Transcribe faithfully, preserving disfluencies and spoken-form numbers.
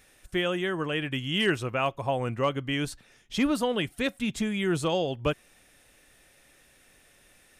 failure related to years of alcohol and drug abuse. She was only fifty-two years old, but